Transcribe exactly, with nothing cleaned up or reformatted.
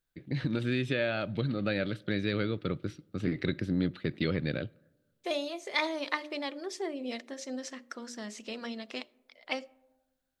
No sé si sea bueno dañar la experiencia de juego, pero pues, no sé, creo que es mi objetivo general. Sí, es- al, al final uno se divierte haciendo esas cosas, así que imagina que eh,